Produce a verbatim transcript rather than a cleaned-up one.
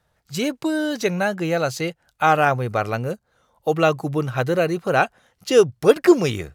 जेबो जेंना गैयालासे आरामै बारलाङो, अब्ला गुबुन हादोरारिफोरा जोबोद गोमोयो!